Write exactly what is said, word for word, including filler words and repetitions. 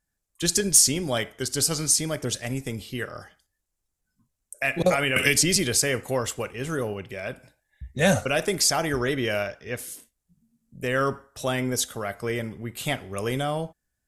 just didn't seem like this. Just doesn't seem like there's anything here. And, well, I mean, it's easy to say, of course, what Israel would get. Yeah. But I think Saudi Arabia, if they're playing this correctly, and we can't really know,